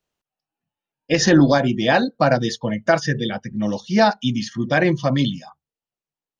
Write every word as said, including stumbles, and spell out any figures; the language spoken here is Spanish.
Es el lugar ideal para desconectarse de la tecnología y disfrutar en familia.